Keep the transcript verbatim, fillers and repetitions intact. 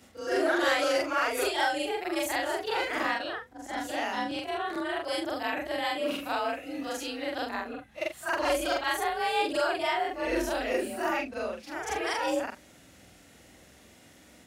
Tú desmayas, yo desmayo. Sí, la única que me salva aquí es Carla. O sea, o sea, a mí a Carla no me la pueden tocar este horario, por favor, imposible tocarlo. Exacto. Porque si le pasa algo a ella, yo ya después no sobrevivo. Exacto.